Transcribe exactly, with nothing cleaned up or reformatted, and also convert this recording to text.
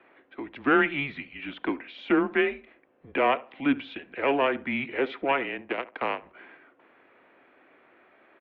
So it's very easy. You just go to survey dot libsyn, L I B S Y N dot com.